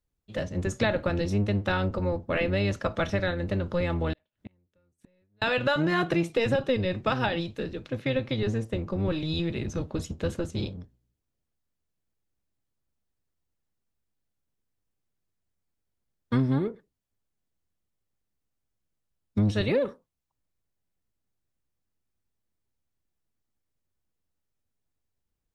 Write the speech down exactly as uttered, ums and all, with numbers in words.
Entonces, claro, cuando ellos intentaban como por ahí medio escaparse, realmente no podían volar. La verdad me da tristeza tener pajaritos. Yo prefiero que ellos estén como libres o cositas así. Ujú. ¿En serio?